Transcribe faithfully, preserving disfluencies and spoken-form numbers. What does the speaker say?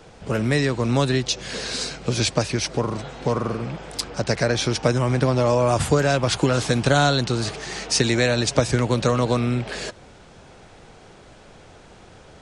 Por el medio, con Modric, los espacios por, por atacar esos espacios. Normalmente cuando la bola afuera, bascula al central, entonces se libera el espacio uno contra uno con...